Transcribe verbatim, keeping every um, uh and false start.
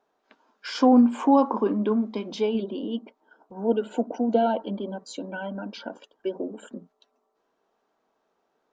Schon vor Gründung der J-League wurde Fukuda in die Nationalmannschaft berufen.